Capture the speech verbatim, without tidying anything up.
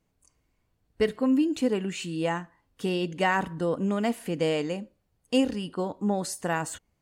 Per convincere Lucia che Edgardo non è fedele, Enrico mostra